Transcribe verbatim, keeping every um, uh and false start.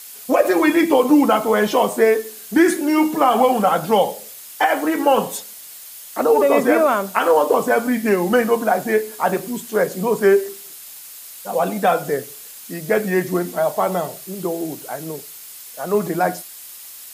What do we need to do that to ensure, say, this new plan where we not draw every month? I don't want to say, I don't want us every day. We may not be like, say, I dey put stress. You know, say, our leaders there, he get the age when my father now, he don't old, I know. I know they like